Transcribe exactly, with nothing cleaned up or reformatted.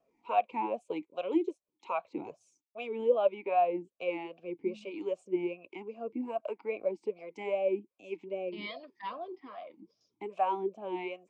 podcast, like literally just talk to us. We really love you guys, and we appreciate you listening, and we hope you have a great rest of your day, evening. And Valentine's. And Valentine's.